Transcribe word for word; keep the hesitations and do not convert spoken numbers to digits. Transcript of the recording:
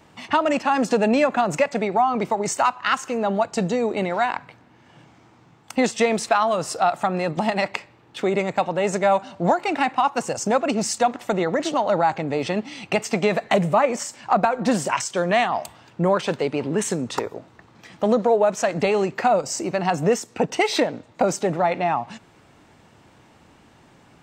How many times do the neocons get to be wrong before we stop asking them what to do in Iraq? Here's James Fallows uh, from The Atlantic tweeting a couple days ago, working hypothesis. Nobody who stumped for the original Iraq invasion gets to give advice about disaster now, nor should they be listened to. The liberal website Daily Kos even has this petition posted right now.